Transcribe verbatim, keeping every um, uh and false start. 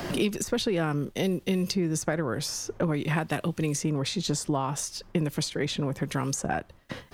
Especially um, in, into the Spider-Verse, where you had that opening scene where she's just lost in the frustration with her drum set.